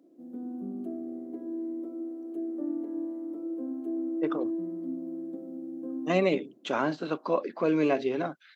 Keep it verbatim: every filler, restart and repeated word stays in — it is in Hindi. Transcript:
देखो नहीं, नहीं, चांस तो सबको इक्वल मिलना चाहिए ना।